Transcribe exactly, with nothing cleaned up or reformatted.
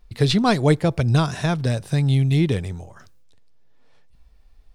because you might wake up and not have that thing you need anymore.